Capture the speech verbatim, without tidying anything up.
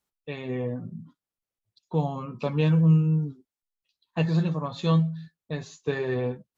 eh, con también un acceso a la información este,